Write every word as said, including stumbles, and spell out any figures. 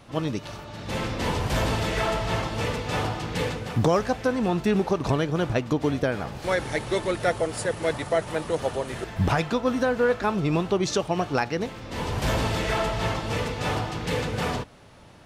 মনে দেখি গড়কাপ্তানি মন্ত্ৰীৰ মুখত ঘনে ঘনে ভাগ্য কলিতাৰ নাম মই ভাগ্য কলিতা কনসেপ্ট মই ডিপাৰ্টমেন্টটো হ'ব নিদো ভাগ্য কলিতাৰ দৰে কাম হিমন্ত বিশ্ব শৰ্মাক লাগেনে